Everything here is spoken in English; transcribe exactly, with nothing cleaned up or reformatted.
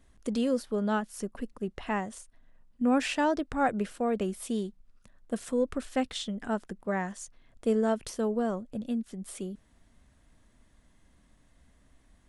The dews will not so quickly pass, nor shall depart before they see the full perfection of the grass they loved so well in infancy.